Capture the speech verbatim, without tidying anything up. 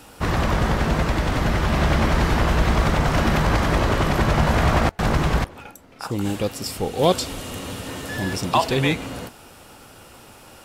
So, Notarzt ist vor Ort. Noch ein bisschen dichter hier.